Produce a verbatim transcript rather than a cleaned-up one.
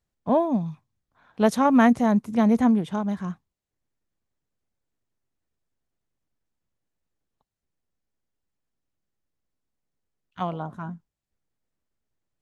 โอ้แล้วชอบไหมงานงานที่ทำอยู่ชอบไหมคะเอาเหรอคะ